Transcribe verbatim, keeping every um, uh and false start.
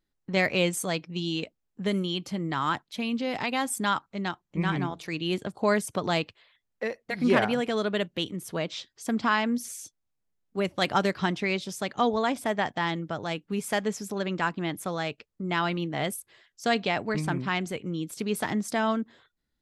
there is like the the need to not change it, I guess. Not in not, mm-hmm. not in all treaties, of course, but like there can yeah. kind of be like a little bit of bait and switch sometimes with like other countries, just like, oh, well, I said that then, but like we said this was a living document, so like now I mean this. So I get where mm-hmm. sometimes it needs to be set in stone.